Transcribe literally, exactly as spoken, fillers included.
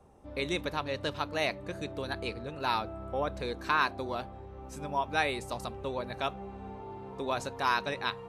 เอเลี่ยนประทับเพเดเตอร์ภาคแรกก็คือตัวนางเอกเรื่องราวเพราะว่าเธอฆ่าตัวซินามอฟได้ สองสาม ตัวนะครับตัวสกาก็เลยอ่ะ